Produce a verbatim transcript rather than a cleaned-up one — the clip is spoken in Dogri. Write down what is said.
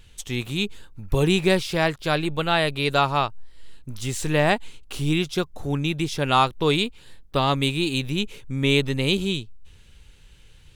पेस्ट्री गी बड़ी गै शैल चाल्ली बनाया गेदा हा। जिसलै खीर च खूनी दी शनाखत होई तां मिगी इ'दी मेद नेईं ही।